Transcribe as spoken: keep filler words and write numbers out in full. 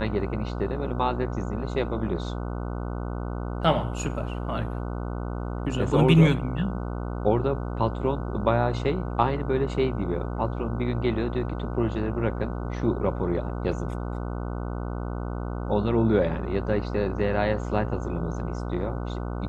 gereken işleri böyle mazeret izniyle şey yapabiliyorsun. Tamam, süper, harika. Güzel, mesela bunu orada, bilmiyordum ya. Orada patron bayağı şey, aynı böyle şey diyor. Patron bir gün geliyor, diyor ki tüm projeleri bırakın, şu raporu yazın. Onlar oluyor yani. Ya da işte Zehra'ya slide hazırlamasını istiyor. İşte